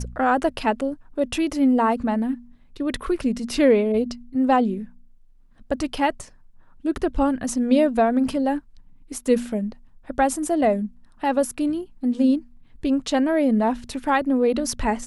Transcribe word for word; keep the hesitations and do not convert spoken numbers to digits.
or other cattle were treated in like manner, they would quickly deteriorate in value. But the cat, looked upon as a mere vermin killer, is different, her presence alone, however skinny and lean, being generally enough to frighten away those pests